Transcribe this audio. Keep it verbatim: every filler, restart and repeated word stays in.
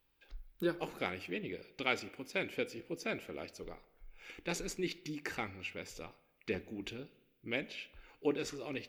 Ja. Auch gar nicht wenige. dreißig Prozent, vierzig Prozent vielleicht sogar. Das ist nicht die Krankenschwester, der gute Mensch. Und es ist auch nicht